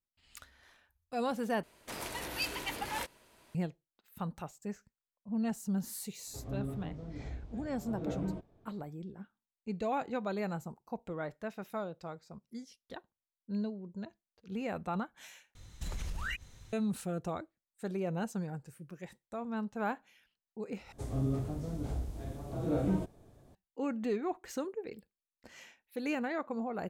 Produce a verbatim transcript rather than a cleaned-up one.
Och jag måste säga att helt fantastisk. Hon är som en syster för mig. Hon är en sån där person som alla gillar. Idag jobbar Lena som copywriter för företag som ICA, Nordnet, Ledarna. Företag för Lena som jag inte får berätta om än tyvärr. Och, i... och du också om du vill. För Lena och jag kommer hålla ett